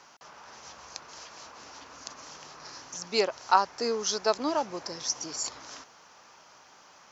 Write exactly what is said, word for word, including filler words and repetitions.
сбер а ты уже давно работаешь здесь